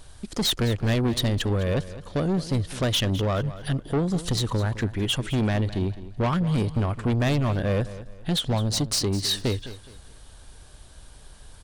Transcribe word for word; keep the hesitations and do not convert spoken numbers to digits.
If the spirit may return to earth, clothed in flesh and blood, and all the physical attributes of humanity, why may it not remain on earth as long as it sees fit?